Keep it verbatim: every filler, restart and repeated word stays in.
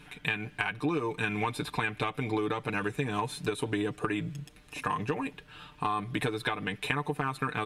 and add glue, and once it's clamped up and glued up and everything else, this will be a pretty strong joint um, because it's got a mechanical fastener